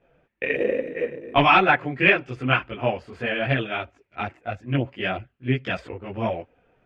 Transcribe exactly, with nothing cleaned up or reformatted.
Eh, Av alla konkurrenter som Apple har så ser jag hellre att, att, att Nokia lyckas och går bra